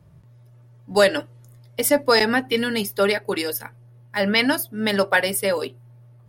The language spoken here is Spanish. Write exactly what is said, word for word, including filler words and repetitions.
Bueno, ese poema tiene una historia curiosa, al menos me lo parece hoy.